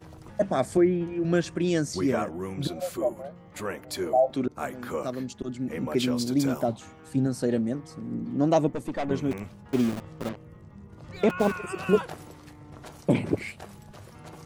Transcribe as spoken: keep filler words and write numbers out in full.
Epá, foi uma experiência. We got rooms and food, drink too. Na altura estávamos todos um bocadinho limitados financeiramente. Não dava para ficar das noites que queriam. Epá,